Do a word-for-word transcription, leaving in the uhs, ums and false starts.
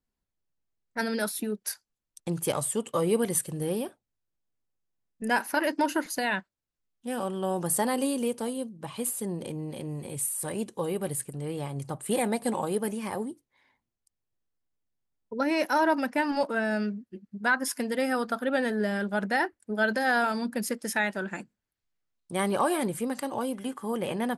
انا من اسيوط. انتي اسيوط قريبه لاسكندريه؟ لا، فرق اتناشر ساعة. يا الله، بس انا ليه ليه طيب بحس ان ان ان الصعيد قريبه لاسكندريه يعني. طب في اماكن قريبه ليها قوي؟ والله اقرب مكان م... آم، بعد اسكندرية هو تقريبا ال- الغردقة الغردقة ممكن ست ساعات ولا حاجة. يعني اه يعني في مكان قريب ليك هو، لان انا